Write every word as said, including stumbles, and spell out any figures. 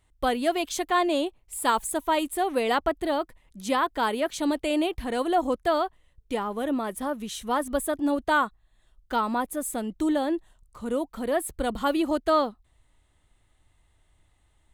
पर्यवेक्षकाने साफसफाईचं वेळापत्रक ज्या कार्यक्षमतेने ठरवलं होतं त्यावर माझा विश्वास बसत नव्हता. कामाचं संतुलन खरोखरच प्रभावी होतं.